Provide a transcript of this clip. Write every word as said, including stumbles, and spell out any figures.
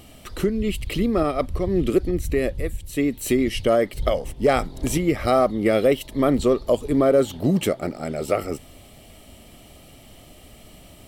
kündigt Klimaabkommen. Drittens, der F C C steigt auf. Ja, Sie haben ja recht, man soll auch immer das Gute an einer Sache